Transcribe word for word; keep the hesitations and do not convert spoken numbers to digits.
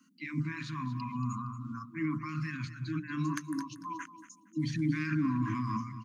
che hanno preso la prima parte della stagione l'anno scorso, quest'inverno